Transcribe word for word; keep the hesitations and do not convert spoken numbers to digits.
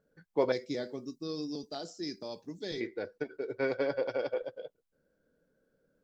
Como é que é quando tu não tá assim? Então aproveita.